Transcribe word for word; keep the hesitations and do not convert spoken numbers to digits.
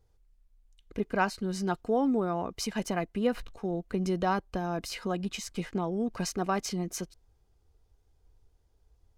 прекрасную знакомую, психотерапевтку, кандидата психологических наук, основательница